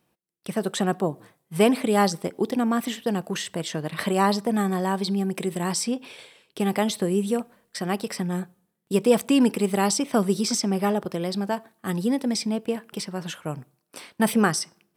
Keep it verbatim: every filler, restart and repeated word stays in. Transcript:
Και θα το ξαναπώ. Δεν χρειάζεται ούτε να μάθεις ούτε να ακούσεις περισσότερα. Χρειάζεται να αναλάβεις μια μικρή δράση και να κάνεις το ίδιο ξανά και ξανά. Γιατί αυτή η μικρή δράση θα οδηγήσει σε μεγάλα αποτελέσματα αν γίνεται με συνέπεια και σε βάθος χρόνου. Να θυμάσαι,